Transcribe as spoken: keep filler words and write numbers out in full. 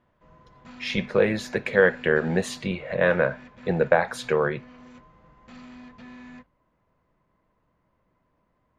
She plays the character Misty Hannah in the backstory.